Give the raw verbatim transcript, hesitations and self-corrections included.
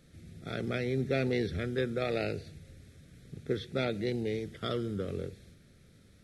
Uh, my income is hundred dollars. Krishna give me thousand dollars.